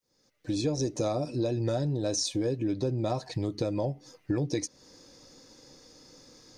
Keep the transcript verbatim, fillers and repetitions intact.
Plusieurs États, l'Allemagne, la Suède, le Danemark notamment, l'ont expérimenté.